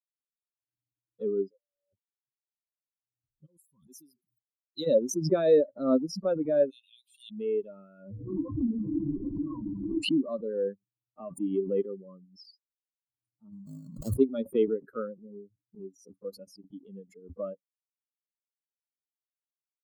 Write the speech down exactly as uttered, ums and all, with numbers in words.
It was. That was fun. This is. Yeah, this is guy. Uh, this is by the guy that made uh, a few other of the later ones. Um, I think my favorite currently is, of course, S C P Integer, but